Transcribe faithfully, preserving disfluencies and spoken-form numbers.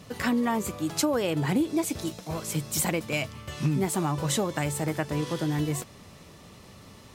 観覧席長栄マリーナ席を設置されて、うん、皆様をご招待されたということなんです。